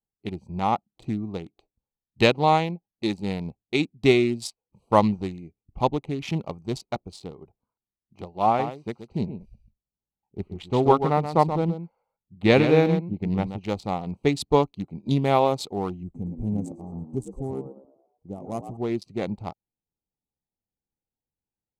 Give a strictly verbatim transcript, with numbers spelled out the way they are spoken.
It is not too late. Deadline is in eight days from the publication of this episode, July sixteenth. If you're still working on something, get it in. You can message us on Facebook, you can email us, or you can ping us on Discord. We got lots of ways to get in touch.